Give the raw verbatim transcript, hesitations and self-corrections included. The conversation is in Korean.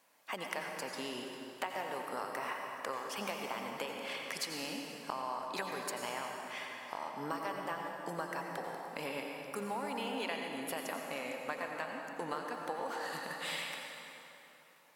하니까 갑자기 따갈로그어가 또 생각이 나는데 그 중에 어, 이런 거 있잖아요. 어, 마간당 우마카뽀. 예, Good morning 이라는 인사죠. 예, 마간당 우마카뽀.